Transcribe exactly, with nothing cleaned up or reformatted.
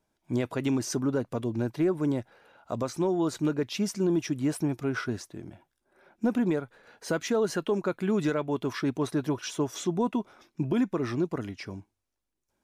Необходимость соблюдать подобные требования обосновывалась многочисленными чудесными происшествиями. Например, сообщалось о том, как люди, работавшие после трех часов в субботу, были поражены параличом.